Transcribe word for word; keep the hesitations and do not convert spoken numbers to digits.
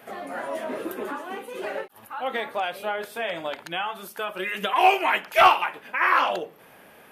Okay, class, so I was saying, like, nouns and stuff, and oh my god! Ow!